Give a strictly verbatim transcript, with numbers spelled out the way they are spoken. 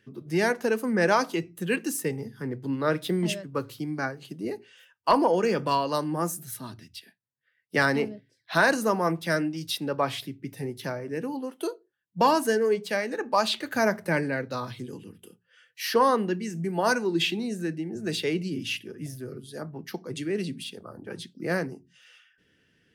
Diğer tarafı merak ettirirdi seni. Hani bunlar kimmiş evet. bir bakayım belki diye. Ama oraya bağlanmazdı sadece. Yani evet. her zaman kendi içinde başlayıp biten hikayeleri olurdu. Bazen o hikayelere başka karakterler dahil olurdu. Şu anda biz bir Marvel işini izlediğimizde şey diye işliyor, izliyoruz ya. Bu çok acı verici bir şey bence, acıklı yani.